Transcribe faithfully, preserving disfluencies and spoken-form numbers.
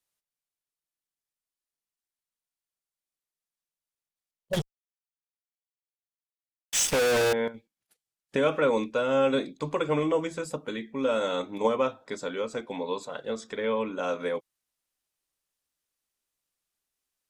Eh, Te iba a preguntar, ¿tú por ejemplo no viste esta película nueva que salió hace como dos años, creo, la de...